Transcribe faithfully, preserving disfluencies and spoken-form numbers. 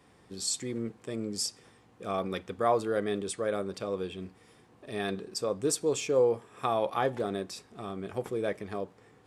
just stream things um, like the browser I'm in just right on the television. And so this will show how I've done it, um, and hopefully that can help.